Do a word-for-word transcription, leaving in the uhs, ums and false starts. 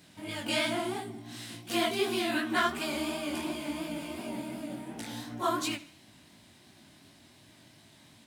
Again, can't you hear him knocking? Won't you?